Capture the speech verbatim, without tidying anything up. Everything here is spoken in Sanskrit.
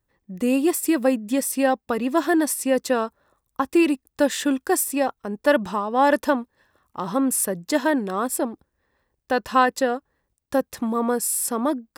देयस्य वैद्यस्य परिवहनस्य च अतिरिक्तशुल्कस्य अन्तर्भावार्थम् अहं सज्जः नासम्, तथा च तत् मम समग्रव्ययस्य